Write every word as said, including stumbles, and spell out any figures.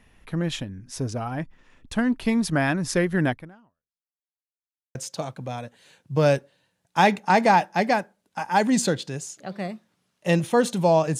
Commission, says I. Turn King's man and save your neck an hour. Let's talk about it. But I, I got, I got, I researched this. Okay. And first of all, it's